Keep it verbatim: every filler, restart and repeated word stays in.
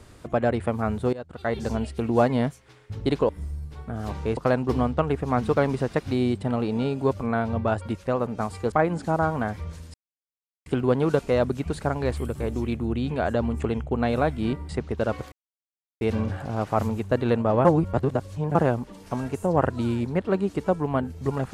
pada revamp Hanzo ya terkait dengan skill duanya. Jadi kalau nah oke okay. kalian belum nonton revamp Hanzo, kalian bisa cek di channel ini. Gue pernah ngebahas detail tentang skill Pain sekarang. Nah skill duanya udah kayak begitu sekarang guys, udah kayak duri-duri, nggak ada munculin kunai lagi. Sip, kita dapetin uh, farming kita di lane bawah. Wih, batu dak hintar ya teman kita war di mid lagi, kita belum belum level